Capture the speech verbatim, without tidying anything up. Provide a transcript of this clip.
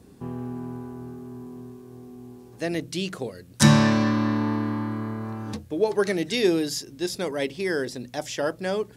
then a D chord. But what we're going to do is, this note right here is an F sharp note.